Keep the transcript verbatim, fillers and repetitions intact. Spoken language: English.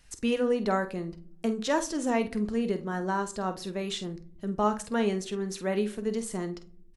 speedily darkened, and just as I had completed my last observation and boxed my instruments ready for the descent,